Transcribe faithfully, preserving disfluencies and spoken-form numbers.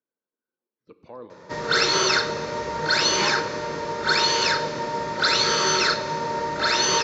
The Parliament.